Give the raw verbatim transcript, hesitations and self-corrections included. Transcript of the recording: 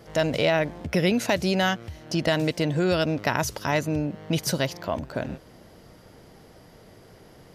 dann eher Geringverdiener, die dann mit den höheren Gaspreisen nicht zurechtkommen können.